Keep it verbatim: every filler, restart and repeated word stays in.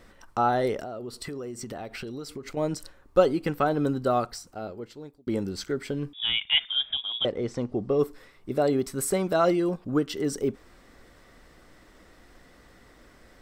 I uh, was too lazy to actually list which ones, but you can find them in the docs, uh, which link will be in the description. At async will both evaluate to the same value, which is a